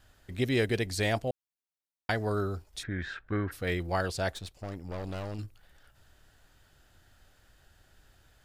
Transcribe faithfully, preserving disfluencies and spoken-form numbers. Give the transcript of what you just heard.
To give you a good example, if I were to spoof a wireless access point well known,